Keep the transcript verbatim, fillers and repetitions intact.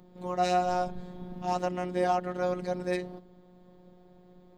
కూడా ఆదరణ అనేది ఆటో డ్రైవర్లకి అనేది